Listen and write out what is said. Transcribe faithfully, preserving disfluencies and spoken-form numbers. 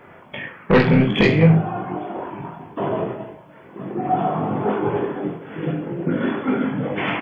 Where's the news take you?